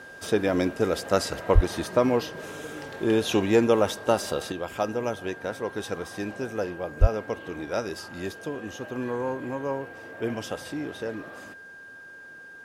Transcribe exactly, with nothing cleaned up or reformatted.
Seriamente las tasas, porque si estamos eh, subiendo las tasas y bajando las becas, lo que se resiente es la igualdad de oportunidades, y esto nosotros no, no lo vemos así, o sea...